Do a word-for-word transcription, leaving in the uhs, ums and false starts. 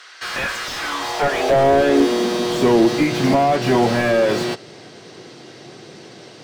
thirty-nine. So each module has